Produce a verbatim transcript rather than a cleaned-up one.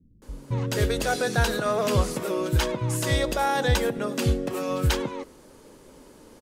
Baby, drop it down low, low, low. See you bad and you know.